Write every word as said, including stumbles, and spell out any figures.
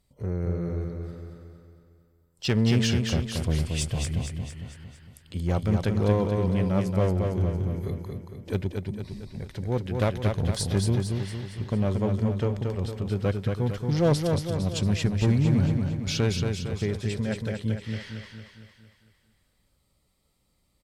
yy, ciemniejszy czas swojej historii. I ja bym ja tego, tego nie nazwał, edu, edu, edu, jak to było, dydaktyką wstydu, tylko nazwałbym to po prostu dydaktyką tchórzostwa. To znaczy my się boimy przeżyć, że jesteśmy jak taki